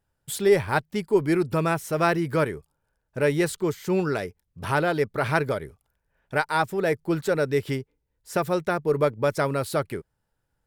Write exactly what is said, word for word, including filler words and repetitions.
उसले हात्तीको विरुद्धमा सवारी गऱ्यो र यसको सुँडलाई भालाले प्रहार गऱ्यो र आफूलाई कुल्चनदेखि सफलतापूर्वक बचाउन सक्यो।